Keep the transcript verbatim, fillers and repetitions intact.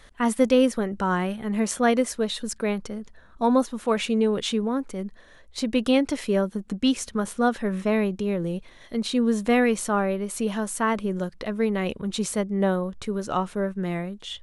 As the days went by, and her slightest wish was granted, almost before she knew what she wanted, she began to feel that the Beast must love her very dearly, and she was very sorry to see how sad he looked every night when she said no to his offer of marriage.